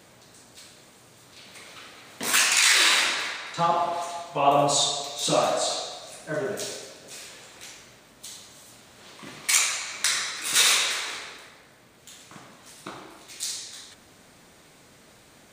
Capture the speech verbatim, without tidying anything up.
Top, bottoms, sides, everything.